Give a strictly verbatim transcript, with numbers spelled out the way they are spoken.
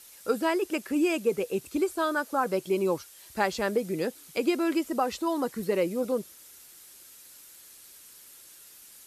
Özellikle kıyı Ege'de etkili sağanaklar bekleniyor. Perşembe günü Ege bölgesi başta olmak üzere yurdun